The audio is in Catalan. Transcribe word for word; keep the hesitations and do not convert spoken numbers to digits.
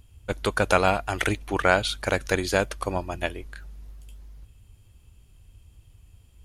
L'actor català Enric Borràs caracteritzat com a Manelic.